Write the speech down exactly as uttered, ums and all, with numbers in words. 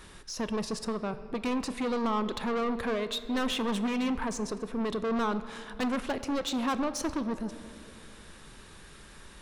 said Missus Tulliver, beginning to feel alarmed at her own courage, now she was really in presence of the formidable man, and reflecting that she had not settled with her